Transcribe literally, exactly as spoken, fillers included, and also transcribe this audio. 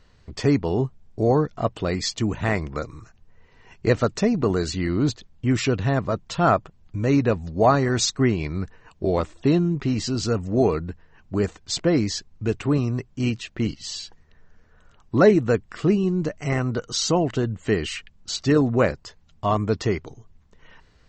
table, or a place to hang them. If a table is used, you should have a top made of wire screen or thin pieces of wood with space between each piece. Lay the cleaned and salted fish, still wet, on the table.